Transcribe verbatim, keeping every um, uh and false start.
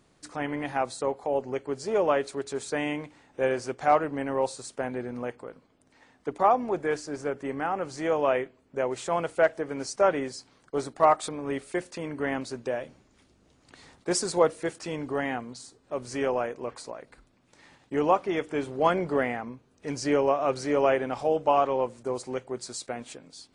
claiming to have so-called liquid zeolites, which are saying that it is a powdered mineral suspended in liquid. The problem with this is that the amount of zeolite that was shown effective in the studies was approximately fifteen grams a day. This is what fifteen grams of zeolite looks like. You're lucky if there's one gram in zeol of zeolite in a whole bottle of those liquid suspensions.